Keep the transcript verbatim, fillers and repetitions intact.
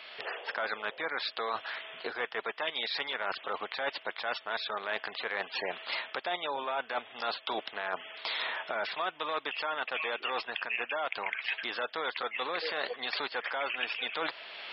Скажем наперад, што гэтае пытанне яшчэ не раз прагучаць падчас нашай онлайн-канферэнцыі. Пытанне ўлада наступнае. Шмат было абяцана тады ад розных кандыдатаў, і за тое, што адбылося, несуць адказнасць не толькі